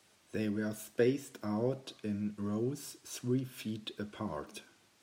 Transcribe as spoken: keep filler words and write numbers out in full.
They were spaced out in rows three feet apart.